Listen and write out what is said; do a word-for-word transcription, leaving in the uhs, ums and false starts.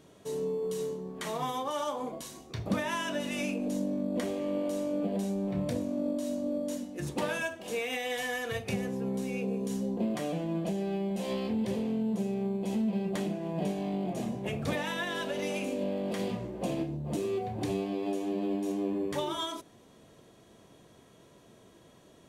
Oh, gravity is working against me, and gravity wants